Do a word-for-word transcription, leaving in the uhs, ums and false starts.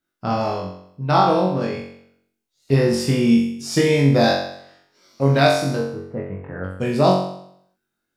Um, not only is he seeing that Onesimus is taken care of, but he's also